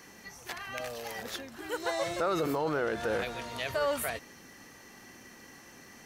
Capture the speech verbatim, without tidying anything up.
No. That was a moment right there. I would never Those... cry.